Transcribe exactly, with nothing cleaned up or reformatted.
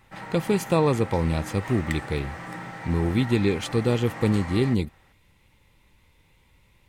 Кафе стало заполняться публикой. Мы увидели, что даже в понедельник